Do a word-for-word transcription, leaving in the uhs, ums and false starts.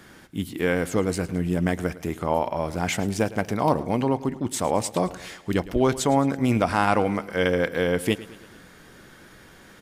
így fölvezetni, hogy ugye megvették a, az ásványvizet, mert én arra gondolok, hogy úgy szavaztak, hogy a polcon mind a három fény